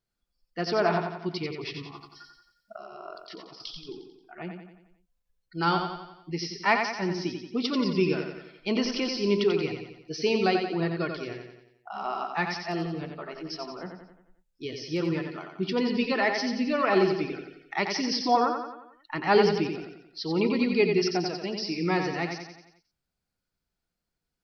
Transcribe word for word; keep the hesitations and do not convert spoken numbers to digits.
That's what I have put here question mark uh, to ask you. Alright. Now this is X and C. Which one is bigger? In this case, you need to again the same like we had got here. Uh, X L we had got I think somewhere. Yes, here we had got. Which one is bigger? X is bigger or L is bigger? X is smaller and L is bigger. So whenever you get this kinds of things, you imagine X